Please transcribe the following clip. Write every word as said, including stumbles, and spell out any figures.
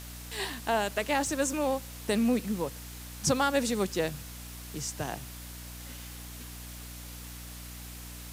Tak já si vezmu ten můj úvod. Co máme v životě jisté?